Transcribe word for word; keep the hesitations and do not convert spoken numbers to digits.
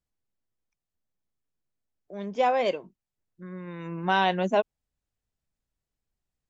Un llavero. Mm, ma, no es algo.